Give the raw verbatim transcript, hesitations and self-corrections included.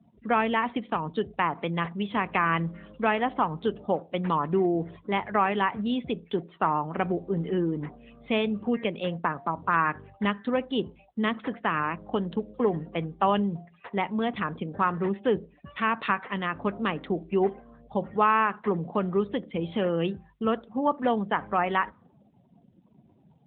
ร้อยละ สิบสองจุดแปด เป็นนักวิชาการร้อยละ สองจุดหก เป็นหมอดูและร้อยละ ยี่สิบจุดสอง ระบุอื่นๆเช่นพูดกันเองปากต่อปากนักธุรกิจนักศึกษาคนทุกกลุ่มเป็นต้นและเมื่อถามถึงความรู้สึกถ้าพรรคอนาคตใหม่ถูกยุบพบว่ากลุ่มคนรู้สึกเฉยๆลดฮวบลงจากร้อยละ